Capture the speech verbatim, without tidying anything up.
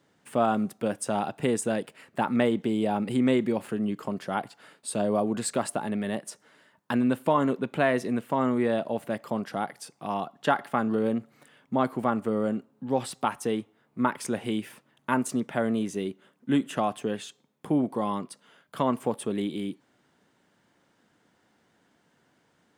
confirmed, but uh, appears like that may be um, he may be offered a new contract. So uh, we'll discuss that in a minute. And then the final, the players in the final year of their contract are Jack van Ruin, Michael van Vuren, Ross Batty, Max Laheath, Anthony Perenise, Luke Charteris, Paul Grant, Khan Fotuali'i,